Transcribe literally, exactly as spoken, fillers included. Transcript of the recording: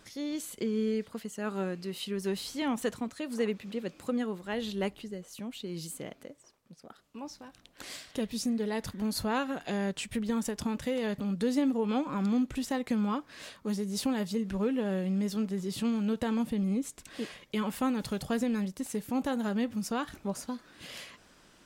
Et professeur de philosophie. En cette rentrée, vous avez publié votre premier ouvrage, L'Accusation, chez J C Lattès. Bonsoir. Bonsoir. Capucine Delattre, bonsoir. Euh, tu publies en cette rentrée ton deuxième roman, Un monde plus sale que moi, aux éditions La Ville Brûle, une maison d'édition notamment féministe. Oui. Et enfin, notre troisième invité, c'est Fanta Dramé. Bonsoir. Bonsoir.